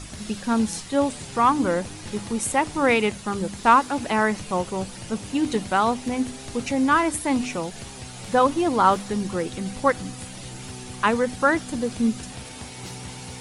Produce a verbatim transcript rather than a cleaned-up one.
becomes still stronger if we separate it from the thought of Aristotle a few developments which are not essential, though he allowed them great importance. I refer to the